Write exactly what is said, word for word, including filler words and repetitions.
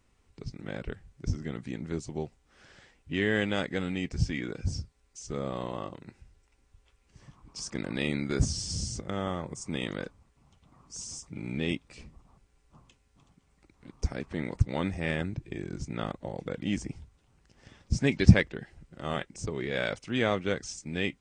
Doesn't matter. This is going to be invisible. You're not going to need to see this. So, um, just going to name this, uh, let's name it Snake. Typing with one hand is not all that easy. Snake detector. Alright, so we have three objects, snake,